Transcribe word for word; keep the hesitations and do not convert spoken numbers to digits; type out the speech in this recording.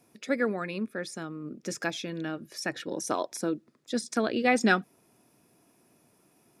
Trigger warning for some discussion of sexual assault. So just to let you guys know.